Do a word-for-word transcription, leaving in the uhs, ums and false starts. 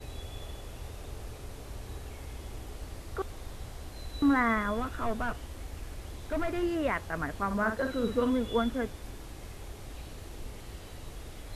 แล้วว่าเขาแบบก็ไม่ได้เหยียดแต่หมายความว่าก็คือช่วงหนึ่งอ้วนเคย